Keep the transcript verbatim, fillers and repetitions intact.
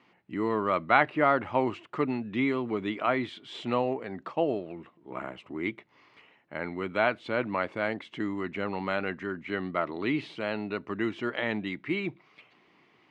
Your uh, backyard host couldn't deal with the ice, snow, and cold last week. And with that said, my thanks to uh, General Manager Jim Battalise and uh, producer Andy P.